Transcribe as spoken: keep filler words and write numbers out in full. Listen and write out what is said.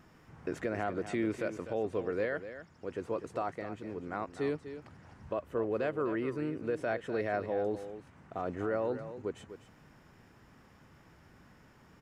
It's going to have the two sets of holes over there, which is what the stock engine would mount to. But for whatever reason, this actually had holes uh, drilled, which